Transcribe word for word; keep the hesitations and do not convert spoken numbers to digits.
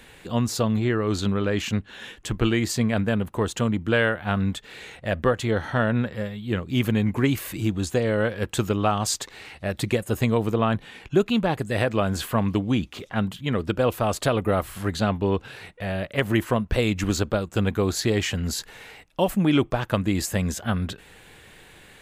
unsung heroes in relation to policing. And then, of course, Tony Blair and uh, Bertie Ahern, uh, you know, even in grief, he was there uh, to the last uh, to get the thing over the line. Looking back at the headlines from the week, and, you know, the Belfast Telegraph, for example, uh, every front page was about the negotiations. Often we look back on these things and